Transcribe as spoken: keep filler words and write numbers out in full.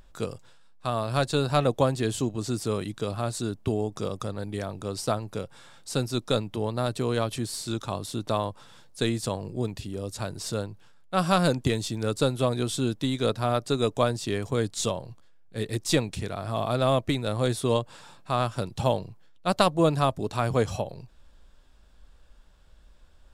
个啊，它就是它的关节数不是只有一个，它是多个，可能两个、三个，甚至更多，那就要去思考是到这一种问题而产生。那它很典型的症状就是第一个，它这个关节会肿，诶诶建起来哈、啊，然后病人会说它很痛，那大部分它不太会红。